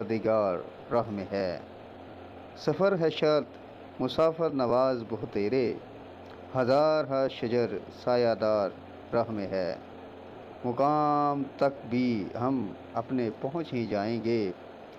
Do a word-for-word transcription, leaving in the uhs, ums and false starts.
दिगार राह में है। सफ़र है शर्त मुसाफर नवाज बहु तेरे, हज़ार हा शजर सायादार राह में है। मुकाम तक भी हम अपने पहुँच ही जाएंगे,